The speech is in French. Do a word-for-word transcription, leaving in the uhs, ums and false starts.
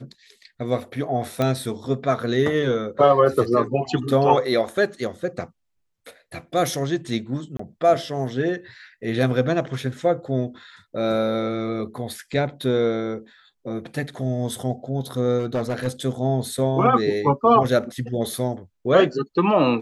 avoir pu enfin se reparler. euh, Ah ouais, ça faisait un C'était bon petit bout de longtemps. temps. Et en fait, et en fait, t'as t'as pas changé, tes goûts n'ont pas changé. Et j'aimerais bien la prochaine fois qu'on euh, qu'on se capte, euh, euh, peut-être qu'on se rencontre euh, dans un restaurant Ouais, ensemble et pourquoi qu'on pas. mange un petit bout ensemble. Ouais, Ouais? exactement. On